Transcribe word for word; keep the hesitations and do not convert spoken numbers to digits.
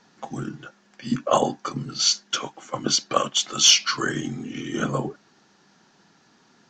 When the alchemist took from his pouch the strange yellow